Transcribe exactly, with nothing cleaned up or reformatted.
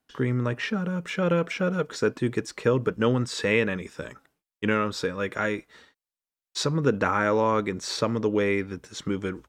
screaming like, shut up, shut up, shut up, because that dude gets killed, but no one's saying anything. You know what I'm saying? Like, I, some of the dialogue and some of the way that this movie